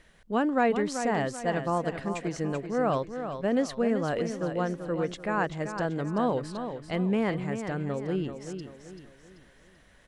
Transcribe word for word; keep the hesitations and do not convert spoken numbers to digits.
One writer says that of all the countries in the world, Venezuela is the one for which God has done the most, and man has done the least.